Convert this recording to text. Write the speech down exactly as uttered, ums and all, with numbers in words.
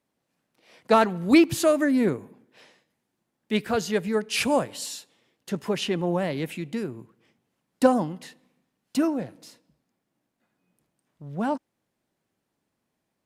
God weeps over you because of your choice to push him away. If you do, don't do it. Welcome.